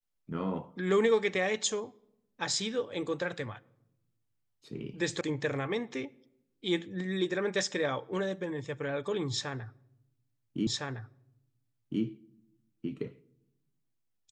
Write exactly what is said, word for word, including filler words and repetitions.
No, lo único que te ha hecho ha sido encontrarte mal, sí. destruirte internamente y literalmente has creado una dependencia por el alcohol insana, ¿Y? insana. ¿Y? ¿Y qué?